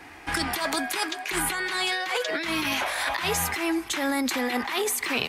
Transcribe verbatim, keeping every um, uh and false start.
Could double dip, cause I know you like me. Ice cream, chillin', chillin', ice cream.